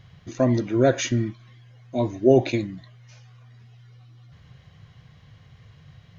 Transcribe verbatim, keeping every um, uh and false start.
from the direction of Woking.